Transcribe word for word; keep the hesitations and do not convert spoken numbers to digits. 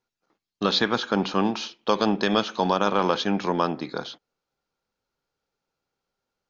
Les seves cançons toquen temes com ara relacions romàntiques.